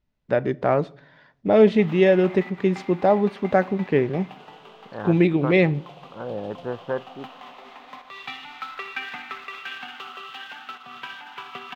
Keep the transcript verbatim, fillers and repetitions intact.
e tal. Mas hoje em dia eu tenho com quem disputar, eu vou disputar com quem, né? É, Comigo pra... mesmo? É, prefere que